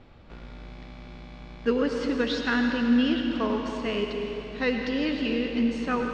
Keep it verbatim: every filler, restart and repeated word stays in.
Those who were standing near Paul said, "How dare you insult